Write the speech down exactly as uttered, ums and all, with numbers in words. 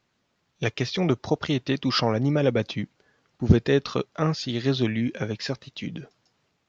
La question de propriété touchant l'animal abattu pouvait être ainsi résolue avec certitude.